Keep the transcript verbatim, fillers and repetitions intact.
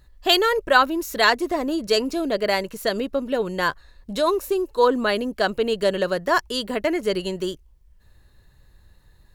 Henan province రాజధాని Zhengzhou నగరానికి సమీపంలో ఉన్న జోంగ్సింగ్ కోల్ మైనింగ్ కంపెనీ గనుల వద్ద ఈ ఘటన జరిగింది.